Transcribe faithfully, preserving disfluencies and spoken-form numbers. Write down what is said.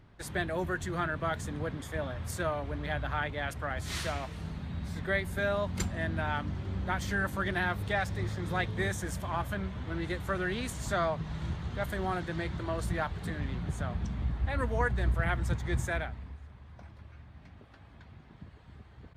to spend over two hundred bucks and wouldn't fill it. So when we had the high gas prices, so it's a great fill, and um, not sure if we're gonna have gas stations like this as often when we get further east. So definitely wanted to make the most of the opportunity. So and reward them for having such a good setup.